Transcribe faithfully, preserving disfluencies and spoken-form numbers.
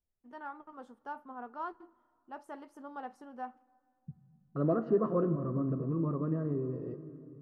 ده انا عمري ما شفتها في مهرجان لابسه اللبس اللي هم لابسينه ده. انا ما اعرفش ايه بقى حوار المهرجان ده، بيعملوا مهرجان يعني